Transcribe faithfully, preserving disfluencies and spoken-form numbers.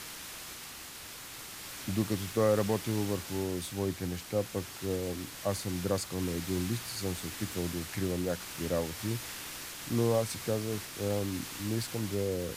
Докато той е работил върху своите неща, пък аз съм драскал на един лист и съм се опитвал да откривам някакви работи. Но аз си казах, не искам да